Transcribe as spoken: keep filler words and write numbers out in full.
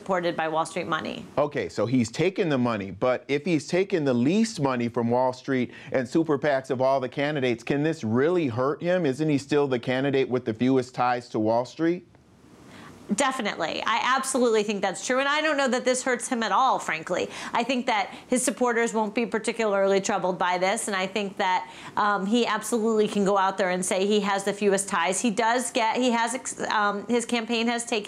Reported by Wall Street Money. Okay, so he's taken the money, but if he's taken the least money from Wall Street and super PACs of all the candidates, can this really hurt him? Isn't he still the candidate with the fewest ties to Wall Street? Definitely. I absolutely think that's true. And I don't know that this hurts him at all, frankly. I think that his supporters won't be particularly troubled by this. And I think that um, he absolutely can go out there and say he has the fewest ties. He does get, he has, um, his campaign has taken